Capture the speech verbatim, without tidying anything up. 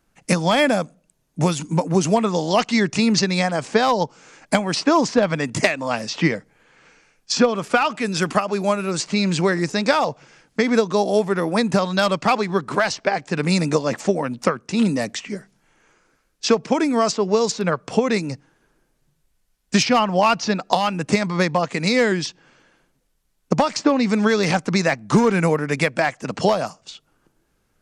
Atlanta was was one of the luckier teams in the N F L, and we're still seven and ten last year. So the Falcons are probably one of those teams where you think, oh, maybe they'll go over their win total. Now they'll probably regress back to the mean and go like four and thirteen next year. So putting Russell Wilson or putting Deshaun Watson on the Tampa Bay Buccaneers, the Bucs don't even really have to be that good in order to get back to the playoffs.